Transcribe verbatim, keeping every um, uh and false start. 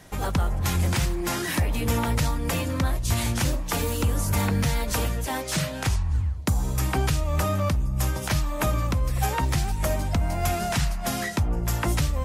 Up, up, and then I heard you know I don't need much. You can use that magic touch.